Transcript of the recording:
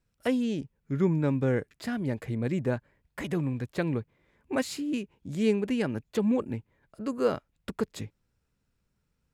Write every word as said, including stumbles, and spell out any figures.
ꯑꯩ room number ꯆꯥꯝꯃ ꯌꯥꯡꯈꯩ ꯃꯔꯤꯗ ꯀꯩꯗꯧꯅꯨꯡꯗ ꯆꯪꯂꯣꯏ꯫ ꯃꯁꯤ ꯌꯦꯡꯕꯗ ꯌꯥꯝꯅ ꯆꯃꯣꯠꯅꯩ ꯑꯗꯨꯒ ꯇꯨꯀꯠꯆꯩ꯫